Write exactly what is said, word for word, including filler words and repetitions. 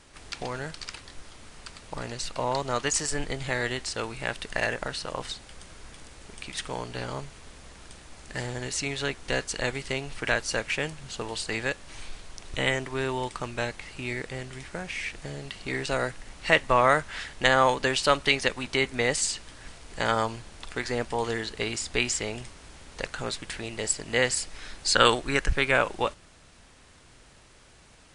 corner minus all. Now this isn't inherited, so we have to add it ourselves. We keep scrolling down, and it seems like that's everything for that section, so we'll save it, and we will come back here and refresh, and here's our head bar. Now there's some things that we did miss. Um, for example, there's a spacing that comes between this and this, so we have to figure out what